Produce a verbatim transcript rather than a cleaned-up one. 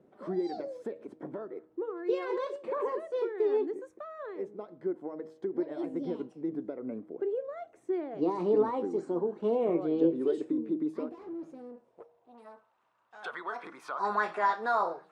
creative. That's sick. It's perverted. Mario, yeah, that's good for him. This is fun. It's not good for him. It's stupid, and I think he has a, needs a better name for it. But he likes it. Yeah, he likes it, so who cares, right, Jeffy, you ready to feed Pee Pee Sucks? I got him soon, you know. Jeffy, where's Pee Pee Sucks? Oh my God, no.